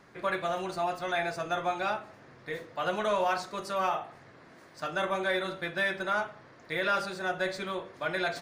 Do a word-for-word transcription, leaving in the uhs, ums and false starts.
ఇప్పటి పదమూడు సంవత్సరాలు అయిన సందర్భంగా పదమూడవ వార్షికోత్సవ సందర్భంగా ఈరోజు పెద్ద ఎత్తున టేలర్ అసోసియేషన్ అధ్యక్షులు బండి లక్ష్మీ